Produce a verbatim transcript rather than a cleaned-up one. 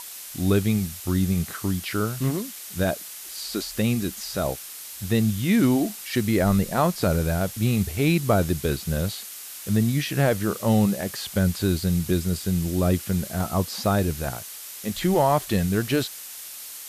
living, breathing creature mm-hmm. that sustains itself, then you should be on the outside of that, being paid by the business, and then you should have your own expenses and business and life and outside of that. And too often, they're just